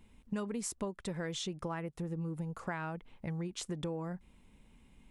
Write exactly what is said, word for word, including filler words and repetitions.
Nobody spoke to her as she glided through the moving crowd and reached the door.